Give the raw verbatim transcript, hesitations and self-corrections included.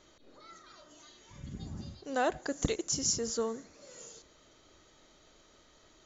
нарко третий сезон